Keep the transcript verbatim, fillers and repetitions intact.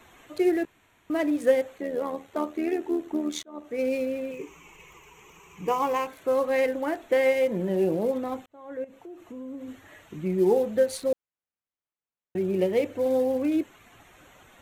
Tu le ma Lisette, entends-tu le coucou chanter? Dans la forêt lointaine, on entend le coucou, du haut de son il répond oui.